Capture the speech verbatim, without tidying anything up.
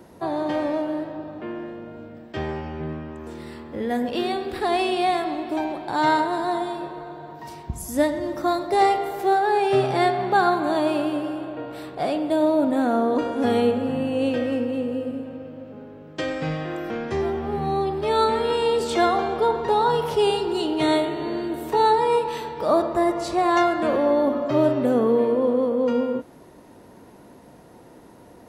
Lặng im thấy em cùng ai dần khoảng cách với em bao ngày, anh đâu nào hay. Nhói trong góc tối khi nhìn anh với cô ta trao nụ hôn đầu.